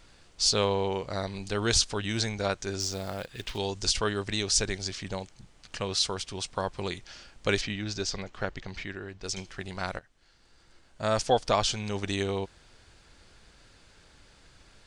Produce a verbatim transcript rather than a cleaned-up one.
So um, the risk for using that is uh, it will destroy your video settings if you don't close Source Tools properly. But if you use this on a crappy computer, it doesn't really matter. Uh, fourth option, no video.